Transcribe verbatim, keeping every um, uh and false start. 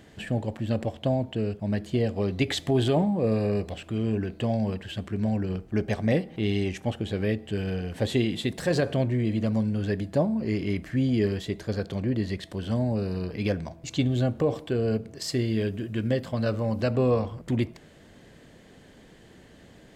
Encore plus importante en matière d'exposants euh, parce que le temps euh, tout simplement le, le permet et je pense que ça va être enfin euh, c'est, c'est très attendu évidemment de nos habitants et, et puis euh, c'est très attendu des exposants euh, également. Ce qui nous importe euh, c'est de, de mettre en avant d'abord tous les